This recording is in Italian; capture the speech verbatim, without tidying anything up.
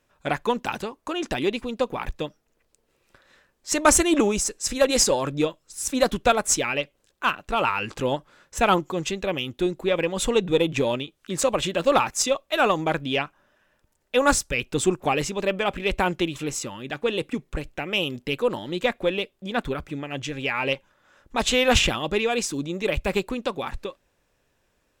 raccontato con il taglio di Quinto Quarto. Sebastiani Luis sfida di esordio, sfida tutta laziale. Ah, tra l'altro, sarà un concentramento in cui avremo solo due regioni, il sopracitato Lazio e la Lombardia. È un aspetto sul quale si potrebbero aprire tante riflessioni, da quelle più prettamente economiche a quelle di natura più manageriale, ma ce le lasciamo per i vari studi in diretta che Quinto Quarto